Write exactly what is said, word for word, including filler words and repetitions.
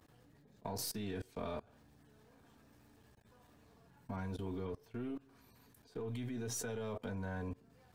I'll see if uh, mines will go through. So it'll give you the setup, and then